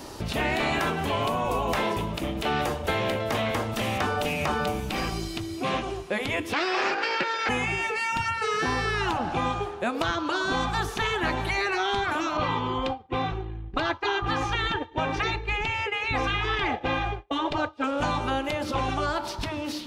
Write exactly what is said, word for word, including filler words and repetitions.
Can't afford. You told me and my mother said I get on. My doctor said, well, take it easy. Oh, but your loving is so much too